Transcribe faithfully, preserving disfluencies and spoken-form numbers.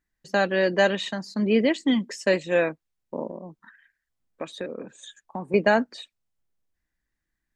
Dar, a- dar a chance um dia destes, nem que seja para, para os seus convidados.